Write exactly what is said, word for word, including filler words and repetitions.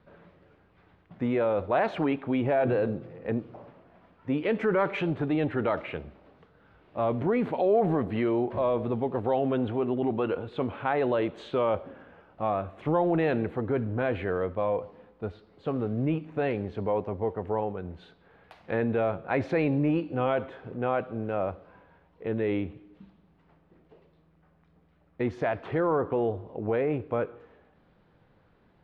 The uh, last week we had an, an, the introduction to the introduction. A brief overview of the book of Romans with a little bit of some highlights uh, uh, thrown in for good measure about the, some of the neat things about the book of Romans. And uh, I say neat not, not in, uh, in a, a satirical way, but